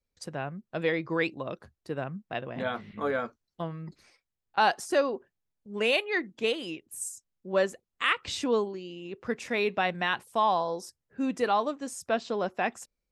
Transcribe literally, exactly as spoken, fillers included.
to them, a very great look to them, by the way. Yeah. Oh yeah. Um. Uh. So Lanyard Gates was actually portrayed by Matt Falls, who did all of the special effects